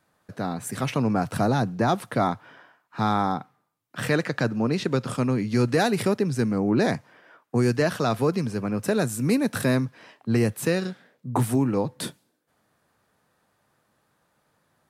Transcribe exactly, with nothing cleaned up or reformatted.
את השיחה שלנו מההתחלה, דווקא החלק הקדמוני שבתוכנו יודע לחיות עם זה מעולה, הוא יודע איך לעבוד עם זה, ואני רוצה להזמין אתכם לייצר גבולות,